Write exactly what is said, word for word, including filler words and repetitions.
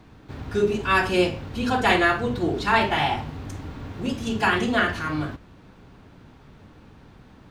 คือพี่อาเคพี่เข้าใจนะพูดถูกใช่แต่วิธีการที่นาทำอ่ะ